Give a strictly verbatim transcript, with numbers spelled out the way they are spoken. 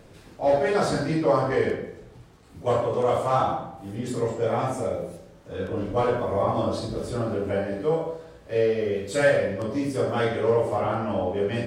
Ho appena sentito anche un quarto d'ora fa il ministro Speranza, eh, con il quale parlavamo della situazione del Veneto, e c'è notizia ormai che loro faranno ovviamente